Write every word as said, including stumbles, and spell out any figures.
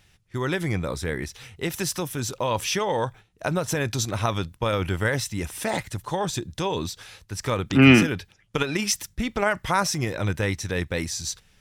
who are living in those areas. If the stuff is offshore, I'm not saying it doesn't have a biodiversity effect. Of course it does. That's got to be mm. considered. But at least people aren't passing it on a day-to-day basis.